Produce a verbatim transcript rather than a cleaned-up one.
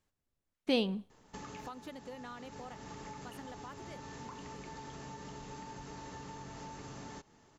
Sim. ஃபங்க்ஷனுக்கு நானே போறேன். பசங்களை பார்த்துட்டு